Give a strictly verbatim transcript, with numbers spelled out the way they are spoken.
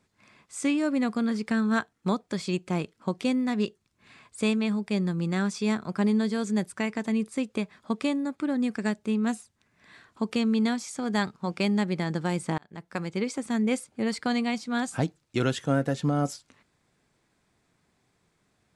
水曜日のこの時間はもっと知りたい保険ナビ。生命保険の見直しやお金の上手な使い方について保険のプロに伺っています。保険見直し相談保険ナビのアドバイザー中亀照久さんです。よろしくお願いします。はい、よろしくお願いいたします。